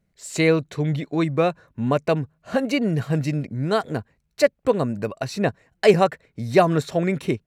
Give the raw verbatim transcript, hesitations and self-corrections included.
ꯁꯦꯜ-ꯊꯨꯝꯒꯤ ꯑꯣꯏꯕ ꯃꯇꯝ ꯍꯟꯖꯤꯟ ꯍꯟꯖꯤꯟ ꯉꯥꯛꯅ ꯆꯠꯄ ꯉꯝꯗꯕ ꯑꯁꯤꯅ ꯑꯩꯍꯥꯛ ꯌꯥꯝꯅ ꯁꯥꯎꯅꯤꯡꯈꯤ ꯫